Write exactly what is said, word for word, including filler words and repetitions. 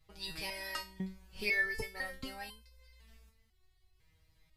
you can hear everything that I'm doing.